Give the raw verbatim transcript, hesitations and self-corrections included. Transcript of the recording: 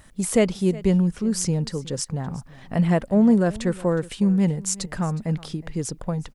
He said he had been with Lucy until just now, and had only left her for a few minutes to come and keep his appointment.